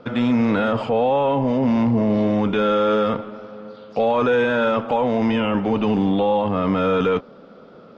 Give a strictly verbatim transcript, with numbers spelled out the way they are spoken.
أخاهم هودا قال يا قوم اعبدوا الله ما لكم